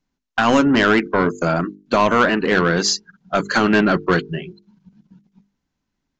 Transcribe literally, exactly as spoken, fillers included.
Alan married Bertha, daughter and heiress of Conan of Brittany.